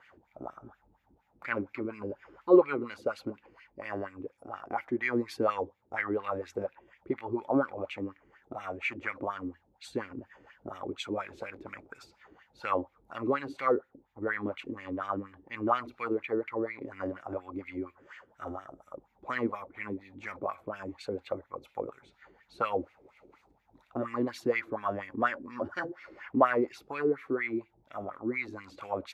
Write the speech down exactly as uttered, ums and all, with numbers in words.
Um, kind of given a little bit of an assessment, and uh, after doing so, I realized that people who aren't watching uh, should jump on soon, uh, which is why I decided to make this. So I'm going to start very much in a non in non-spoiler territory, and then I will give you uh, plenty of opportunity to jump off when I start to talk about spoilers. So I'm going to say for my my my spoiler-free uh, reasons to watch